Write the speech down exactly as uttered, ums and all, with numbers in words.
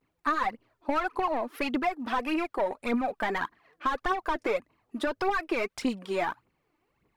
ᱟᱨ ᱦᱚᱲ ᱠᱚᱦᱚᱸ ᱯᱷᱤᱰᱵᱮᱠ ᱵᱷᱟᱜᱮ ᱜᱮᱠᱚ ᱮᱢᱚᱜ ᱠᱟᱱᱟ, ᱦᱟᱛᱟᱣ ᱠᱟᱛᱮᱫ ᱡᱚᱛᱚᱣᱟᱜ ᱜᱮ ᱴᱷᱤᱠ ᱜᱮᱭᱟ।